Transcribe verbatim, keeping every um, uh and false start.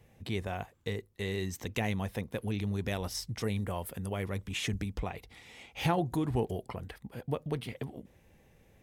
together. It is the game I think that William Webb Ellis dreamed of and the way rugby should be played. How good were Auckland? What would you?